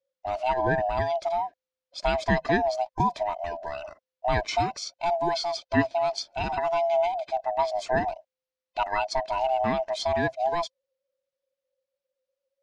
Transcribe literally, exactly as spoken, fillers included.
If you're learning anything today, Stamps dot com is the ultimate no-brainer. We have checks, invoices, documents, and everything you need to keep your business rolling. Get rates up to eighty-nine percent off U S